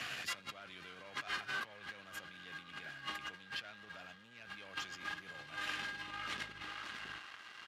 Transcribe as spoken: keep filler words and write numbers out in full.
Il Santuario d'Europa accolga una famiglia di migranti, cominciando dalla mia diocesi di Roma.